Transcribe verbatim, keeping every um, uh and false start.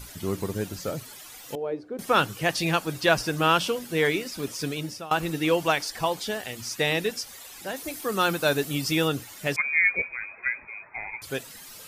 enjoyed what I've had to say. Always good fun catching up with Justin Marshall. There he is with some insight into the All Blacks culture and standards. Don't think for a moment, though, that New Zealand has... But